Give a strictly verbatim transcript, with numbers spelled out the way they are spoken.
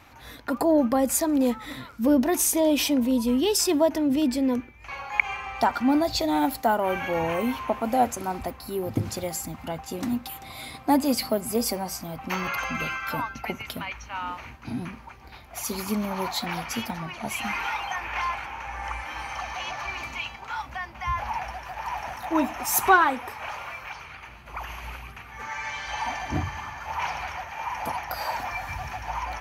какого бойца мне выбрать в следующем видео. Если в этом видео... На... Так, мы начинаем второй бой. Попадаются нам такие вот интересные противники. Надеюсь, хоть здесь у нас не отнимут кубки. кубки. Середину лучше найти, там опасно. Ой, спайк! Так.